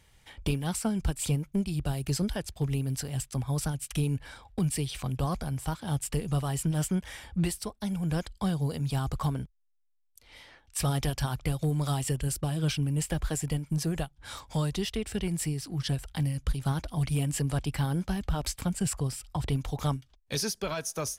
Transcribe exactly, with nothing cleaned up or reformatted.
Demnach sollen Patienten, die bei Gesundheitsproblemen zuerst zum Hausarzt gehen und sich von dort an Fachärzte überweisen lassen, bis zu hundert Euro im Jahr bekommen. Zweiter Tag der Romreise des bayerischen Ministerpräsidenten Söder. Heute steht für den C S U-Chef eine Privataudienz im Vatikan bei Papst Franziskus auf dem Programm. Es ist bereits das